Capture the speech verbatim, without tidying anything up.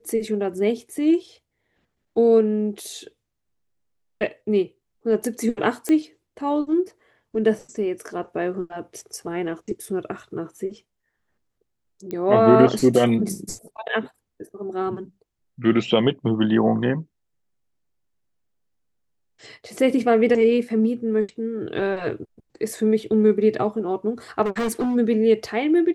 hundertsechzig und, äh, nee, hundertsiebzig und achtzigtausend. Und das ist ja jetzt gerade bei hundertzweiundachtzig bis hundertachtundachtzig. Ja, würdest du dann, ist noch im Rahmen. Würdest du da mit Möblierung nehmen? Tatsächlich, weil wir das eh vermieten möchten, äh, ist für mich unmöbliert auch in Ordnung. Aber heißt unmöbliert teilmöbliert